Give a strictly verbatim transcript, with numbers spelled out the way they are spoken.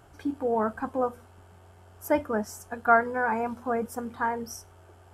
people were a couple of cyclists, a gardener I employed sometimes.